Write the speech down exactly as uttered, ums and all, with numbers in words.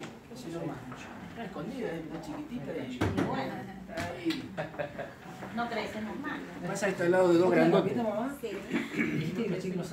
Que si lo mancho. Una escondida, una chiquitita y bueno. Ahí. No crecen las manos. ¿Vas a estar al lado de dos grandotes? Sí.